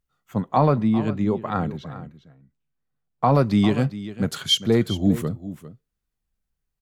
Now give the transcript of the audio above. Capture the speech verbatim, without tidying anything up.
van alle dieren die op aarde zijn. Alle dieren met gespleten hoeven